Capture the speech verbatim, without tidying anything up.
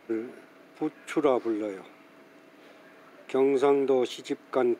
부추라 불러요. 경상도 시집간